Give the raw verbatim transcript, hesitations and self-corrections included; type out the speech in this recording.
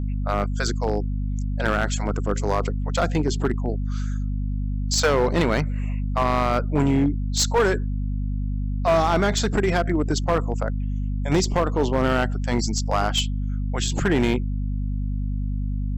uh, physical interaction with the virtual object, which I think is pretty cool. So anyway, uh, when you squirt it, uh, I'm actually pretty happy with this particle effect. And these particles will interact with things and splash, which is pretty neat.